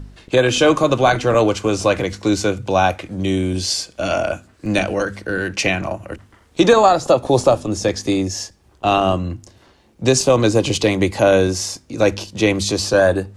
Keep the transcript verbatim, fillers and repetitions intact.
He had a show called The Black Journal, which was like an exclusive black news uh, network or channel. Or he did a lot of stuff, cool stuff in the sixties. Um, this film is interesting because, like James just said,